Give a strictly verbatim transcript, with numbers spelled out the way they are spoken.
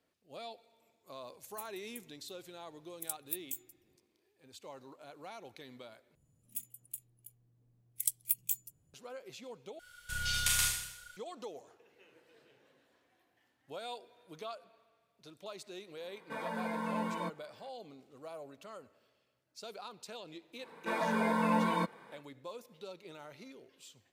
Well, uh, Friday evening, Sophie and I were going out to eat, and it started, that rattle came back. It's right, it's your door. Your door. Well, we got to the place to eat, and we ate, and we got back in the car and started back home, and the rattle returned. Sophie, I'm telling you, it is your door. And we both dug in our heels.